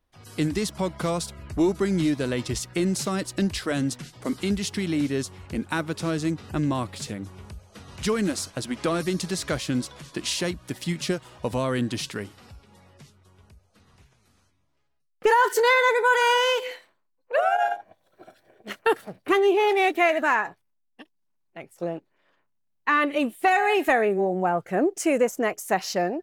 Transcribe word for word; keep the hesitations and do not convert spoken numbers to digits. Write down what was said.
In this podcast, we'll bring you the latest insights and trends from industry leaders in advertising and marketing. Join us as we dive into discussions that shape the future of our industry. Good afternoon, everybody! Can you hear me okay at the back? Excellent. And a very, very warm welcome to this next session